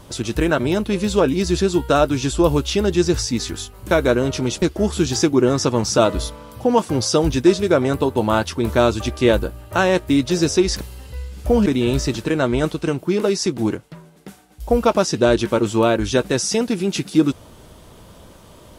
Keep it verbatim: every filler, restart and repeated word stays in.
de treinamento e visualize os resultados de sua rotina de exercícios. K garante uns recursos de segurança avançados, como a função de desligamento automático em caso de queda, a E P dezesseis K, com experiência de treinamento tranquila e segura. Com capacidade para usuários de até cento e vinte quilos,